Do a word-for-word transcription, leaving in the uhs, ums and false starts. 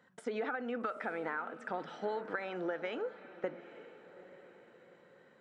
So you have a new book coming out. It's called Whole Brain Living. The